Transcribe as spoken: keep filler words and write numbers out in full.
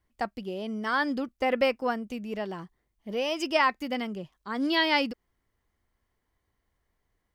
ತಪ್ಪಿಗೆ ನಾನ್ ದುಡ್ಡ್ ತೆರ್ಬೇಕು ಅಂತಿದೀರಲ, ರೇಜಿಗೆ ಆಗ್ತಿದೆ ನಂಗೆ, ಅನ್ಯಾಯ ಇದು!